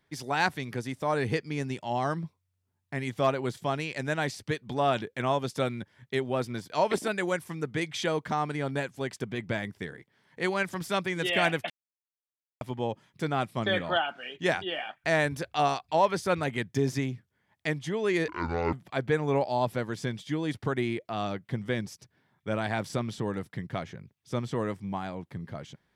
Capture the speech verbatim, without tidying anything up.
He's laughing because he thought it hit me in the arm, and he thought it was funny. And then I spit blood, and all of a sudden it wasn't as. All of a sudden it went from the Big Show comedy on Netflix to Big Bang Theory. It went from something that's yeah. kind of laughable to not funny at all. Crappy. Yeah, yeah. And uh, all of a sudden I get dizzy, and Julie, I've been a little off ever since. Julie's pretty uh, convinced that I have some sort of concussion, some sort of mild concussion.